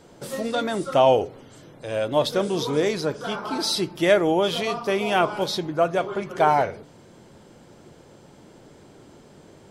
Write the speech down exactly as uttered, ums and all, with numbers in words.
Fundamental. É, nós temos leis aqui que sequer hoje têm a possibilidade de aplicar.